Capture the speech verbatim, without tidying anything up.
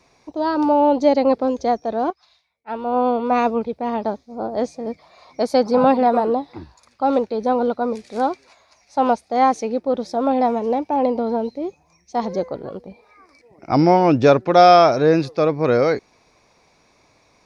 तो आम जेरेंगे पंचायतर आम माँ बुढ़ी पहाड़ एस एसएचजी महिला माने कमिटी जंगल कमिटीर समस्ते आसिक पुरुष महिला माने पानी दौरान साहाय्य कर आम जरपड़ा रेंज तरफ